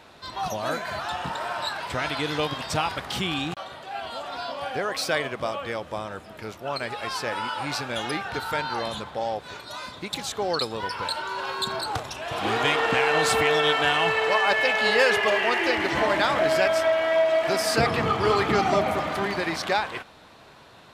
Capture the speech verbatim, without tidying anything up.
Clark trying to get it over the top of Key. They're excited about Dale Bonner because, one, I, I said, he, he's an elite defender on the ball. He can score it a little bit. You think Battle's feeling it now? Well, I think he is, but one thing to point out is that's the second really good look from three that he's got.